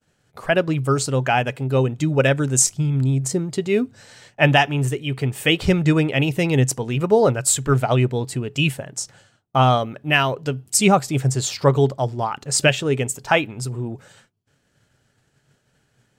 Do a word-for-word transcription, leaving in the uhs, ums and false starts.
incredibly versatile guy that can go and do whatever the scheme needs him to do. And that means that you can fake him doing anything and it's believable, and that's super valuable to a defense. Um, now, the Seahawks defense has struggled a lot, especially against the Titans, who